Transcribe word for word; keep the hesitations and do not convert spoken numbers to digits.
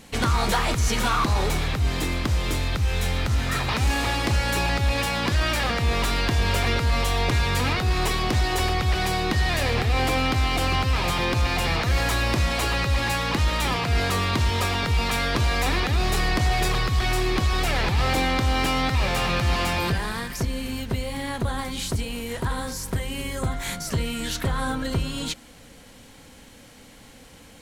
Слишком лично